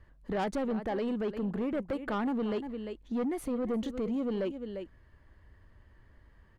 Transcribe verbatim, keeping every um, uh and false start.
ராஜாவின் தலையில் வைக்கும் கிரீடத்தை காணவில்லை. என்ன செய்வதென்று தெரியவில்லை.